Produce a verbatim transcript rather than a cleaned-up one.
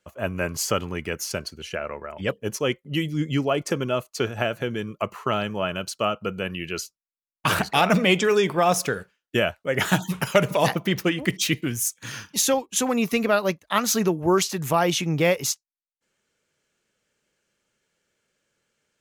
and then suddenly gets sent to the Shadow Realm. Yep. It's like you, you you liked him enough to have him in a prime lineup spot, but then you just on a major league roster. Yeah. Like out of all the people you could choose. So so when you think about it, like honestly, the worst advice you can get is